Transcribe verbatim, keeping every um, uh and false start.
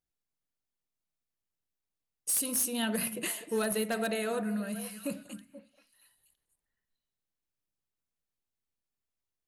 Sim, sim, agora que- o azeite agora é ouro, não é?